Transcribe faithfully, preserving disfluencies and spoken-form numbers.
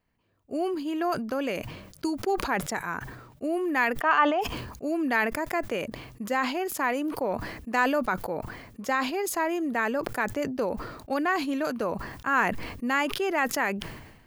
ᱩᱢ ᱦᱤᱞᱳᱜ ᱫᱚᱞᱮ ᱛᱩᱯᱩ ᱯᱷᱟᱨᱪᱟᱜᱼᱟ, ᱩᱢ ᱱᱟᱲᱠᱟᱜ ᱟᱞᱮ, ᱩᱢ ᱱᱟᱲᱠᱟ ᱠᱟᱛᱮᱫ ᱡᱟᱦᱮᱨ ᱥᱟᱹᱲᱤᱢ ᱠᱚ ᱫᱟᱞᱚᱵ ᱟᱠᱚ, ᱡᱟᱦᱮᱨ ᱥᱟᱹᱲᱤᱢ ᱫᱟᱞᱚᱵ ᱠᱟᱛᱮᱫ ᱫᱚ ᱚᱱᱟ ᱦᱤᱞᱳᱜ ᱫᱚ ᱟᱨ ᱱᱟᱭᱠᱮ ᱨᱟᱪᱟ